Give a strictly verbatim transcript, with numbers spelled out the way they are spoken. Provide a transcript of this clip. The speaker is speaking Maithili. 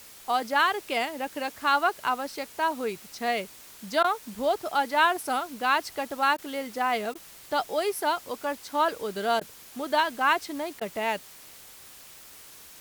औजारकेँ रखरखावक आवश्यकता होइत छै, जँ भोथ औजारसँ गाछ कटबाक लेल जायब तँ ओहिसँ ओकर छल ओदरत मुदा गाछ नहि कटैत।